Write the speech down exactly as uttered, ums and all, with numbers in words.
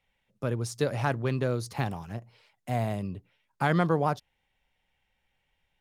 but it was still, it had Windows ten on it. And I remember watching